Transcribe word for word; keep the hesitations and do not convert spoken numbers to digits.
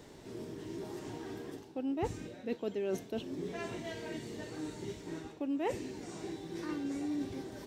কোনবে Beko দিরস্তর কোনবে